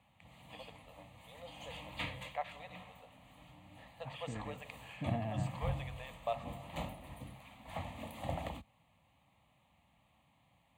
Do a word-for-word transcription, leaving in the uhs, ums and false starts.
Cachoeira e fruta. Duas coisas que, duas coisas que tem, passam.